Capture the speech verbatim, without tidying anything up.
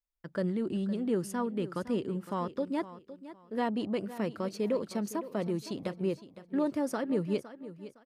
Cần lưu ý những điều sau để có thể ứng phó tốt nhất. Gà bị bệnh phải có chế độ chăm sóc và điều trị đặc biệt, luôn theo dõi biểu hiện